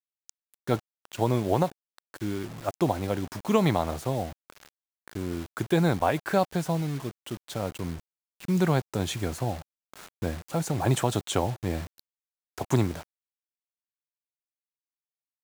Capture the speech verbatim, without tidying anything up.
그러니까 저는 워낙 그 낯도 많이 가리고 부끄러움이 많아서 그 그때는 마이크 앞에 서는 것조차 좀 힘들어했던 시기여서 네, 사회성 많이 좋아졌죠. 예, 덕분입니다.